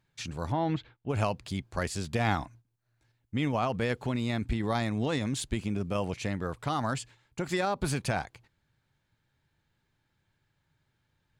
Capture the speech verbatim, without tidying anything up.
for homes would help keep prices down. Meanwhile, Bay of Quinte M P Ryan Williams, speaking to the Belleville Chamber of Commerce, took the opposite tack.